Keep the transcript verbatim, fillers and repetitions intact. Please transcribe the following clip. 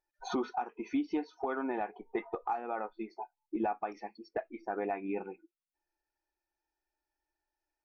Sus artífices fueron el arquitecto Álvaro Siza y la paisajista Isabel Aguirre.